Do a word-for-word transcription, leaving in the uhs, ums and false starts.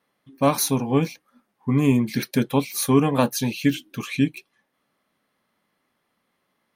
Бага сургууль хүний эмнэлэгтэй тул суурин газрын хэр төрхийг